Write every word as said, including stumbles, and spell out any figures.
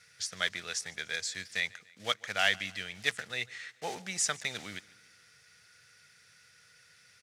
that might be listening to this who think, what could I be doing differently? What would be something that we would